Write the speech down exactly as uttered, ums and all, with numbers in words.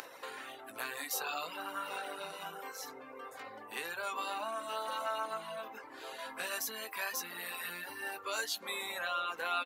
एहसास ये रवाब ऐसे कैसे पश्मीना था।